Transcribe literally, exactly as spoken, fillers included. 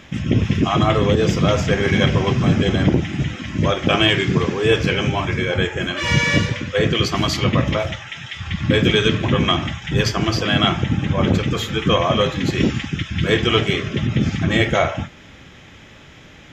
ఆనాడు వైఎస్ రాజశేఖర రెడ్డి గారి ప్రభుత్వం అయితేనేమి, వారి తనయుడు ఇప్పుడు వైఎస్ జగన్మోహన్ రెడ్డి గారు అయితేనేమి రైతుల సమస్యల పట్ల, రైతులు ఎదుర్కొంటున్న ఏ సమస్యనైనా వారి చిత్తశుద్ధితో ఆలోచించి రైతులకి అనేక